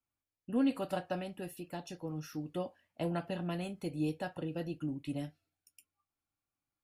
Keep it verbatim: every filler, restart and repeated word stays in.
L'unico trattamento efficace conosciuto è una permanente dieta priva di glutine.